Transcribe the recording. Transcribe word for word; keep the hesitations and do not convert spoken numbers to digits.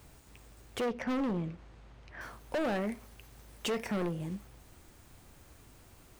draconian, or draconian.